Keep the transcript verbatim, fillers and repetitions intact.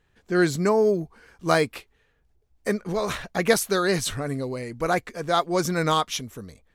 There is no, like, and well, I guess there is running away, but I, that wasn't an option for me.